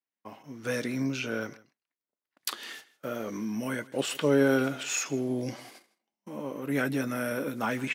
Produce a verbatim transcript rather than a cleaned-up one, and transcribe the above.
verím, že moje postoje sú riadené najvyšším